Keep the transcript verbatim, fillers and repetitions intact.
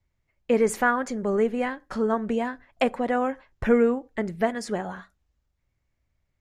It is found in Bolivia, Colombia, Ecuador, Peru, and Venezuela.